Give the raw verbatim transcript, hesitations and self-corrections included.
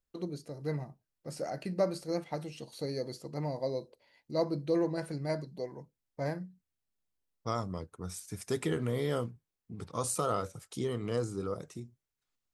برضه بيستخدمها، بس اكيد بقى بيستخدمها في حياته الشخصيه، بيستخدمها غلط. لو بتضره مية في المية بتضره. فاهم؟ فاهمك، بس تفتكر ان هي بتأثر على تفكير الناس دلوقتي؟